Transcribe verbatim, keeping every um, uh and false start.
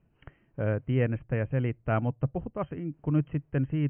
tienestä ja selittää, mutta puhutaan Inkku nyt sitten siitä,